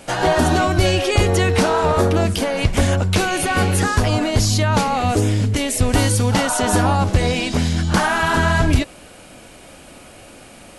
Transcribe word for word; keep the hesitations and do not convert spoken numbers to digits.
There's no need to complicate, cause our time is short. This, oh this, oh this is our fate.